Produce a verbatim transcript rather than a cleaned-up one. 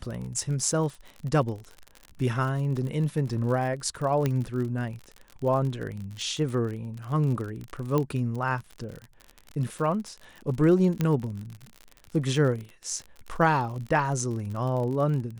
planes, himself doubled, behind an infant in rags crawling through night, wandering, shivering, hungry, provoking laughter. In front, a brilliant nobleman, luxurious, proud, dazzling, all London